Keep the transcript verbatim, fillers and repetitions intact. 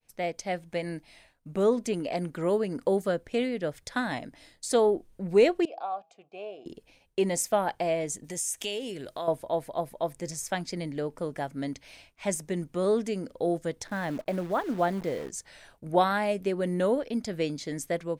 that have been building and growing over a period of time. So where we are today, in as far as the scale of, of, of, of the dysfunction in local government has been building over time. And one wonders why there were no interventions that were